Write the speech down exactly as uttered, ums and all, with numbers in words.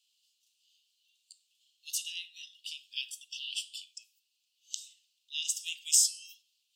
Well, today we're looking at the partial kingdom. Last week we saw